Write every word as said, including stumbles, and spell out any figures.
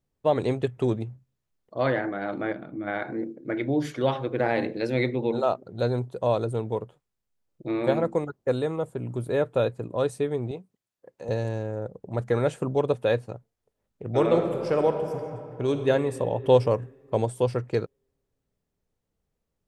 طبعا من قيمه ال اتنين دي. اه يعني ما ما ما ما اجيبوش لوحده كده عادي، لازم اجيب له بورد. لا لازم ت... اه لازم البورد. فاحنا امم. كنا اتكلمنا في الجزئيه بتاعت الاي سبعة دي، آه وما اتكلمناش في البورده بتاعتها. البورده ممكن تخش لها برضه في حدود يعني سبعتاشر خمستاشر كده.